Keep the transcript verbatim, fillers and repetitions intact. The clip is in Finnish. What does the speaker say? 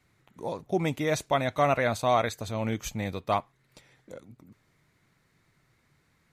kumminkin Espanja, Kanarian saarista se on yksi, niin tota,